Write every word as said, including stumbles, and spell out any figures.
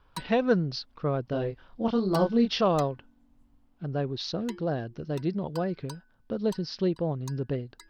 "Heavens!" cried they, "what a lovely child!" And they were so glad that they did not wake her, but let her sleep on in the bed.